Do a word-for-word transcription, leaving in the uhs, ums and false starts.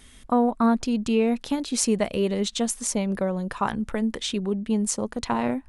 Oh, Auntie dear, can't you see that Ada is just the same girl in cotton print that she would be in silk attire?